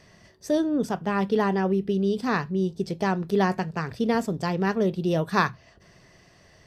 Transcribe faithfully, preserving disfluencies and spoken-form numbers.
ซึ่งสัปดาห์กีฬานาวีปีนี้ค่ะมีกิจกรรมกีฬาต่างๆที่น่าสนใจมากเลยทีเดียวค่ะ